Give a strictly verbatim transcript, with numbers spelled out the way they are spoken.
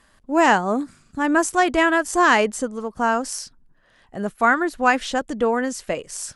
"Well, I must lie down outside," said Little Klaus. And the farmer's wife shut the door in his face.